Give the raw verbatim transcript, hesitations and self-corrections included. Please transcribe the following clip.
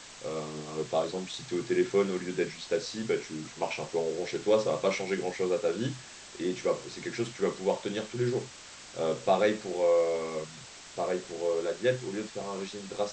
Euh, par exemple, si tu es au téléphone, au lieu d'être juste assis, bah, tu, tu marches un peu en rond chez toi, ça va pas changer grand chose à ta vie, et tu vas, c'est quelque chose que tu vas pouvoir tenir tous les jours. Euh, pareil pour, euh, pareil pour euh, la diète, au lieu de faire un régime drastique,